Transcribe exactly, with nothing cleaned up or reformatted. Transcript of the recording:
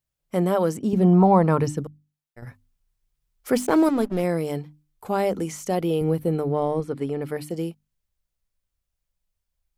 and that was even more noticeable. For someone like Marion, quietly studying within the walls of the university,